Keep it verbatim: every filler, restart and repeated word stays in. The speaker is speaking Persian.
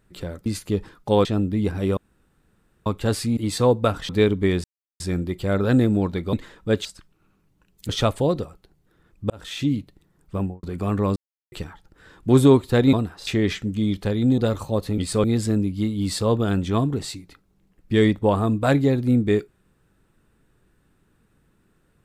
کرد است که قاچنده حیات کسی عیسی بخشدر به زنده کردن مردگان و شفا داد، بخشید و مردگان را کرد. بزرگترین آن است، چشمگیرترین در خاتمه عیسی زندگی عیسی به انجام رسید. بیایید با هم برگردیم به